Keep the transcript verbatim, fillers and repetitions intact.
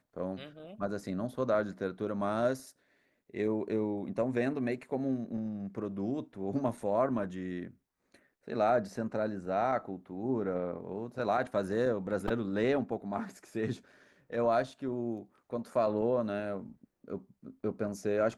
Então, Uhum. mas assim, não sou da área de literatura, mas eu, eu então vendo meio que como um, um produto, ou uma forma de, sei lá, de centralizar a cultura, ou sei lá, de fazer o brasileiro ler um pouco mais que seja. Eu acho que o, quando tu falou, né, eu, eu pensei, acho